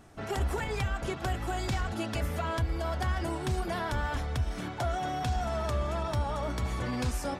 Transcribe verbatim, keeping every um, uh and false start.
Per quegli occhi, per quegli occhi che fanno da luna. Oh, non so